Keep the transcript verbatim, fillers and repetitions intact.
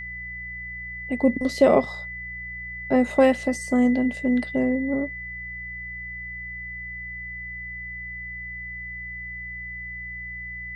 Ja gut, muss ja auch äh, feuerfest sein dann für den Grill, ne?